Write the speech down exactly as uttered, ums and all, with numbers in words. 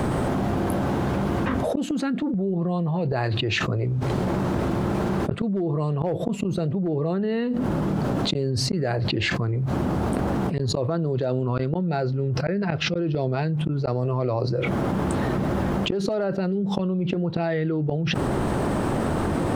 خصوصا تو بحران ها درکش کنیم، تو بحران ها خصوصا تو بحران جنسی درکش کنیم. انصافا نوجوان های ما مظلوم ترین اقشار جامعه تو زمان حال حاضر. جسارتا اون خانومی که متأهله و با اون